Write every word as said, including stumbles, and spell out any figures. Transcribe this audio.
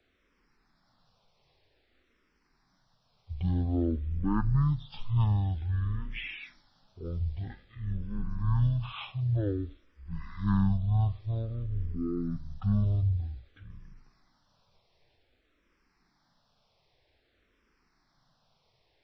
There are many theories on the evolution of behavioral modernity.